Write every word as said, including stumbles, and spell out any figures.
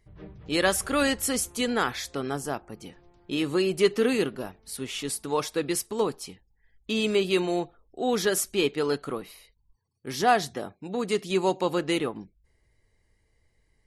И раскроется стена, что на западе, и выйдет Рырга, существо, что без плоти. Имя ему — ужас, пепел и кровь. Жажда будет его поводырем.